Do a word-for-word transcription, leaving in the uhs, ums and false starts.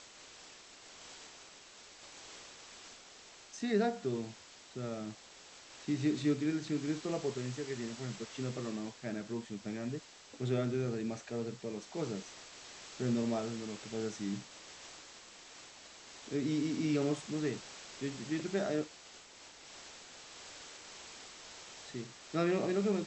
Sí, exacto. O sea, si, si, si utilizas, si utilizas toda la potencia que tiene, por ejemplo, China para una cadena de producción tan grande, pues obviamente te va a salir más caro hacer todas las cosas. Pero es normal, es normal que pase así. Eh, Y, y- y digamos, no sé, yo, yo, yo creo que hay- sí. No, a mí, lo a mí lo que me